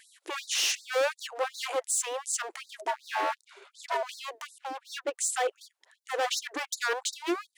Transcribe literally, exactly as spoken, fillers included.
For sure you went ahead saying something about your, your weird behavior of excitement that I should return to you.